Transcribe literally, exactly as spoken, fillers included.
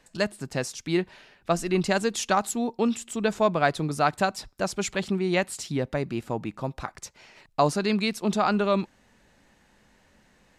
letzte Testspiel. Was Edin Terzic dazu und zu der Vorbereitung gesagt hat, das besprechen wir jetzt hier bei B V B Kompakt. Außerdem geht es unter anderem